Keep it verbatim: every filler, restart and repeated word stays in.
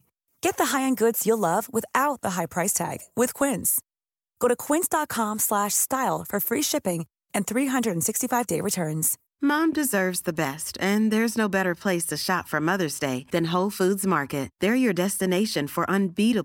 Get the high-end goods you'll love without the high price tag with Quince. Go to quince.com slash style for free shipping and three sixty-five day returns. Mom deserves the best, and there's no better place to shop for Mother's Day than Whole Foods Market. They're your destination for unbeatable